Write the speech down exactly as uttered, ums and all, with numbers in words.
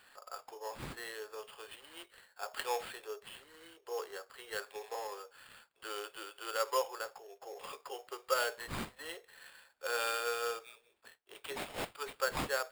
à commencer notre vie, après on fait notre vie, bon, et après il y a le moment euh, de, de, de la mort là qu'on qu'on, qu'on peut pas décider, euh, et qu'est-ce qui peut se passer après?